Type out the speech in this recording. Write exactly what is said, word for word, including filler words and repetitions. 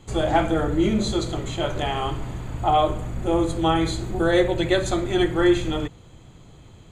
that have their immune system shut down, uh, those mice were able to get some integration of the